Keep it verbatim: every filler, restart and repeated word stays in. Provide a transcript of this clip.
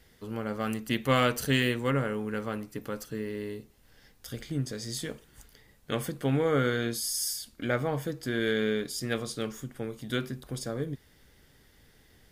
Heureusement, la V A R n'était pas très. Voilà, où la V A R n'était pas très. Très clean, ça c'est sûr. Mais en fait, pour moi, euh, la V A R, en fait, euh, c'est une avancée dans le foot pour moi qui doit être conservée. Mais